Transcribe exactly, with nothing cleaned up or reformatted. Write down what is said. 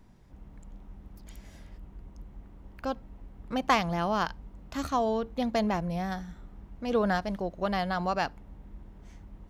ก็ไม่แต่งแล้วอะถ้าเขายังเป็นแบบนี้ไม่รู้นะเป็นกูกูก็แนะนำว่าแบบ